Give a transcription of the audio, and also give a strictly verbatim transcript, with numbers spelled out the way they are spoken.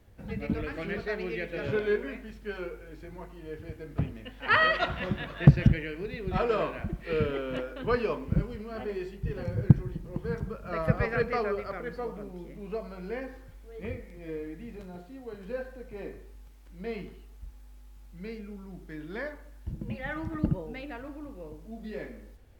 Vous le connaissez, vous y êtes... Je l'ai lu puisque c'est moi qui l'ai fait imprimer. C'est ce que je vous dis. Vous Alors, euh, voyons. Oui, vous m'avez cité la, un joli proverbe. Euh, après pas, après pas vous, vous hommes laissent, oui. Et euh, disent ainsi, ou un geste que mei, mei loulou per l'air, mei la loulou, mei la loulou, ou bien